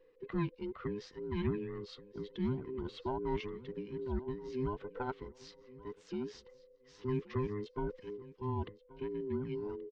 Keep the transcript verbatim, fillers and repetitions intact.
The great increase in later years was due in no small measure to the enormous zeal for profits that seized slave traders both in Old and in New England.